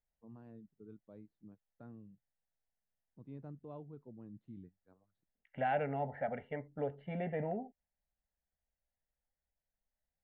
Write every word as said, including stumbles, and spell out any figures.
más en el interior del país, no es tan, no tiene tanto auge como en Chile, digamos así. Claro, no, o sea, por ejemplo, Chile y Perú